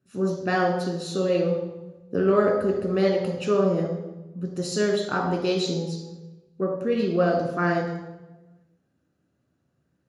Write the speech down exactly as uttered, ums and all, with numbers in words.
was bound to the soil. The Lord could command and control him, but the serf's obligations were pretty well defined.